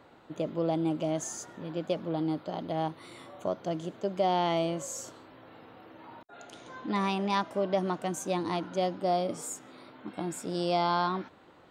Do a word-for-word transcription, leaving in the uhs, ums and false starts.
tiap bulannya guys. Jadi tiap bulannya tuh ada foto gitu guys. Nah ini aku udah makan siang aja guys, makan siang